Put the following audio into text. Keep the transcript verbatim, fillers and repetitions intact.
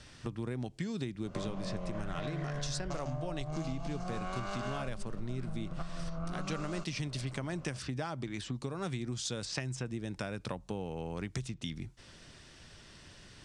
Produrremo più dei due episodi settimanali, ma ci sembra un buon equilibrio per continuare a fornirvi aggiornamenti scientificamente affidabili sul coronavirus senza diventare troppo ripetitivi.